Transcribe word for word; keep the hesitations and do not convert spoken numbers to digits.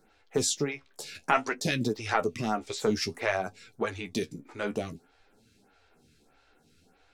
history and pretended he had a plan for social care when he didn't, no doubt.